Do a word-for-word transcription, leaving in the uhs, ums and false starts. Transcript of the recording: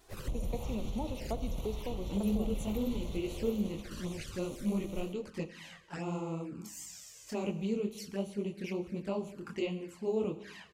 Скотина сможешь платить сто восемь? Они будут соленые, пересоленные, потому что морепродукты а, сорбируют всегда соли тяжелых металлов, бактериальную флору,